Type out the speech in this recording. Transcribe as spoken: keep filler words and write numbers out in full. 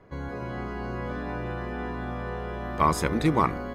Bar seventy-one.